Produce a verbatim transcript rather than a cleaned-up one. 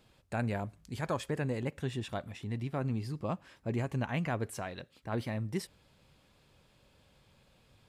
Dann ja, ich hatte auch später eine elektrische Schreibmaschine, die war nämlich super, weil die hatte eine Eingabezeile. Da habe ich einem Dis